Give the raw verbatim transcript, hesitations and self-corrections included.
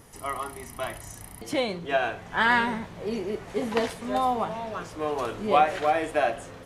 are on these bikes? Chain? Yeah. Ah, uh, it, it's the small one. The small one. Yes. Why, why is that?